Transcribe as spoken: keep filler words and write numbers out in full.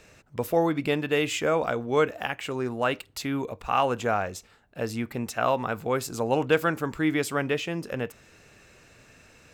Before we begin today's show, I would actually like to apologize. As you can tell, my voice is a little different from previous renditions, and it's